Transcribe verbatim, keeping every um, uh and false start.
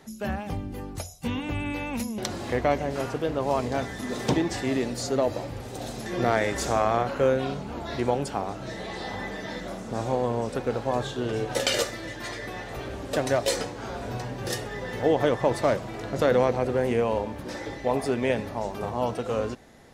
给大家看一下这边的话，你看冰淇淋吃到饱，奶茶跟柠檬茶，然后这个的话是酱料，哦，还有泡菜。那再来的话，它这边也有王子面哦，然后这个